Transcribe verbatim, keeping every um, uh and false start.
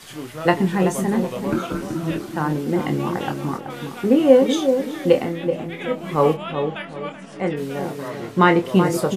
لكن هاي السنة ثاني من أنواع الأطماع. ليش؟ لأن لأن شبهوا المالكين السوشيال